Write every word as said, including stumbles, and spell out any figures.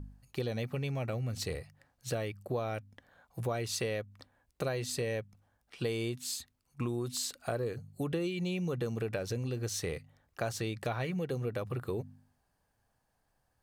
गेलेनायफोरनि मादाव मोनसे जाय क्वाड, बाइसेप, ट्राइसेप, लेट्स, ग्लुट्स आरो उदैनि मोदोम रोदाजों लोगोसे गासै गाहाय मोदोम रोदाफोरखौ